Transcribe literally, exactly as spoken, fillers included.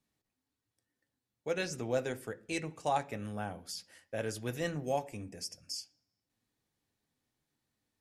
What is the weather for eight o'clock in Laos that is within walking distance?